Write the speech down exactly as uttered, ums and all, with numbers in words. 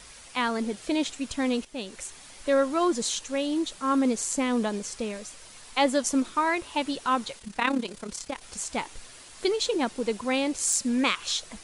Alan had finished returning thanks, there arose a strange, ominous sound on the stairs, as of some hard, heavy object bounding from step to step, finishing up with a grand smash at